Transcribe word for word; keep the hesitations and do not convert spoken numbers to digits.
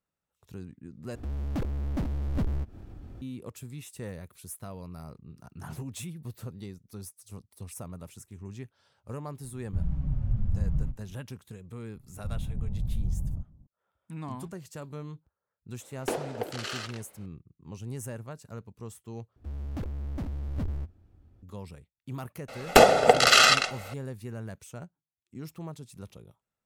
który... I oczywiście, jak przystało na, na, na ludzi, bo to nie jest, to jest tożsame dla wszystkich ludzi, romantyzujemy te, te, te rzeczy, które były za naszego dzieciństwa. No. I tutaj chciałbym dość jasno i definitywnie z tym może nie zerwać, ale po prostu gorzej. I markety są o wiele, wiele lepsze. I już tłumaczę ci dlaczego.